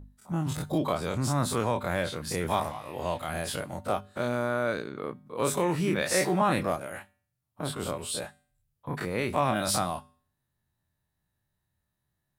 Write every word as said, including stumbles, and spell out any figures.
Mä en muista kuka se oli. Mä sanoin, että se oli Håkan Hellström. Se ei varmaan ollut Håkan Hellström, mutta... Öö, olisiko ollut Hives? Ei kun Money Brother. Olisiko se ollut se? Okei. Okay. Paha mennä sanoa.